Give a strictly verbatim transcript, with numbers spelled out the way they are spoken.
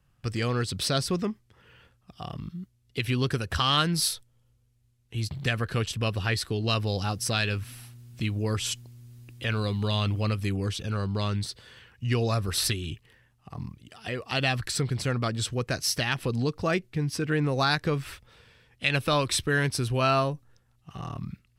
but the owner is obsessed with him. Um, if you look at the cons, he's never coached above the high school level outside of the worst interim run, one of the worst interim runs you'll ever see. Um, I, I'd have some concern about just what that staff would look like, considering the lack of N F L experience as well. Um,